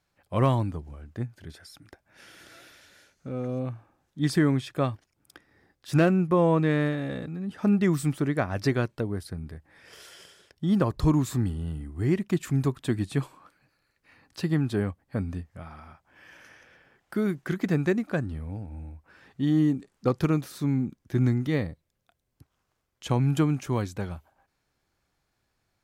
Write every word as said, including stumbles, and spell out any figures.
Around the World 들으셨습니다. 어, 이소영 씨가 지난번에는 현디 웃음소리가 아재 같다고 했었는데 이 너털 웃음이 왜 이렇게 중독적이죠? 책임져요, 현디. 아, 그 그렇게 된다니까요. 이 너털 웃음 듣는 게 점점 좋아지다가